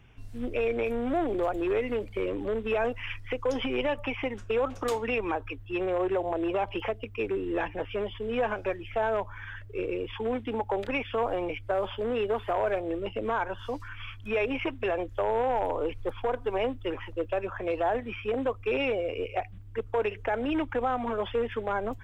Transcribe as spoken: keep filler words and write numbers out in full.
en el mundo, a nivel mundial, se considera que es el peor problema que tiene hoy la humanidad. Fíjate que las Naciones Unidas han realizado eh, su último congreso en Estados Unidos, ahora en el mes de marzo, y ahí se plantó este, fuertemente el secretario general diciendo que, que por el camino que vamos los seres humanos,